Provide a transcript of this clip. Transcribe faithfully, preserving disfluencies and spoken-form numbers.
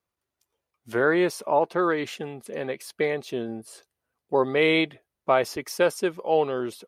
Various alterations and expansions were made by successive owners